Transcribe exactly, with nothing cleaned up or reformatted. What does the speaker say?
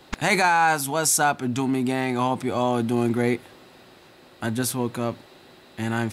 Hey guys, what's up, Do Me Gang? I hope you all are doing great. I just woke up and I'm